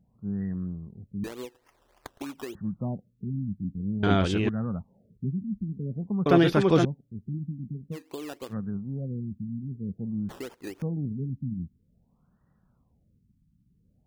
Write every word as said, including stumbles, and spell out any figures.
eh, estudiarlo y consultar en la aseguradora. ¿Cómo están estas cosas? Estoy con la correduría del civil de Solis del Civil.